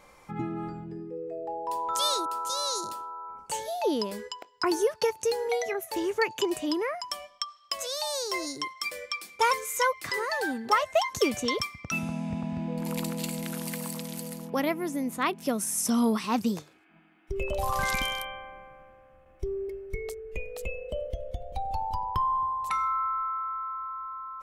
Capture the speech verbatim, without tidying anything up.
T. Are you gifting me your favorite container? T. That's so kind. Why, thank you, T. Whatever's inside feels so heavy.